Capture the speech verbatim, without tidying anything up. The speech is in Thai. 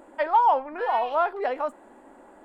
ไอ้ล่อมึงนึกออกว่ากูอยากให้เขา